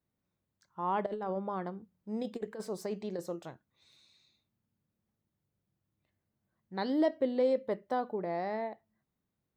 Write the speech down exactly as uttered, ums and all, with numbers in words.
ஆடல், அவமானம் இன்னைக்கு இருக்க சொசைட்டியில் சொல்கிறேன். நல்ல பிள்ளையை பெற்றா கூட